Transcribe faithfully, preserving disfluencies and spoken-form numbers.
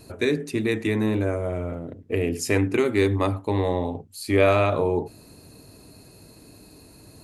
Chile tiene la, el centro, que es más como ciudad o